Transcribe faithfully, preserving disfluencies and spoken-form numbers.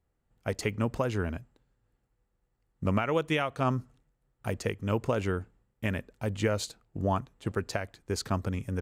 I take no pleasure in it. No matter what the outcome, I take no pleasure in it. I just want to protect this company in the